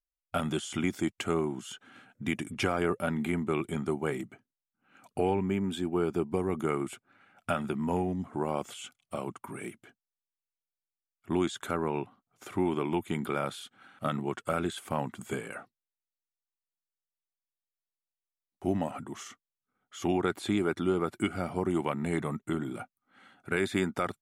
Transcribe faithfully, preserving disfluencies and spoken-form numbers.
and the slithy toes did gyre and gimble in the wabe. All mimsy were the borogows, and the mome wraths outgrape. Lewis Carroll through the looking-glass, and what Alice found there. Pumahdus. Suuret siivet lyövät yhä horjuvan neidon yllä. Reisiin tarttuu